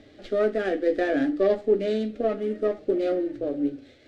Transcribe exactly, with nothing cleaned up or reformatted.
چهار در به درن، گاه خونه این پا میرید گاه خونه اون پا میرید.